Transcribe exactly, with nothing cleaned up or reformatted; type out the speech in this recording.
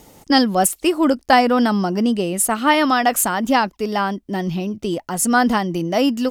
ನಲ್ ವಸತಿ ಹುಡುಕ್ತಾ ಇರೋ ನಮ್ ಮಗನಿಗೆ ಸಹಾಯ ಮಾಡಕ್ ಸಾಧ್ಯ ಆಗ್ತಿಲ್ಲ ಅಂತ್ ನನ್ ಹೆಂಡ್ತಿ ಅಸಮಾಧಾನದಿಂದ ಇದ್ಲು.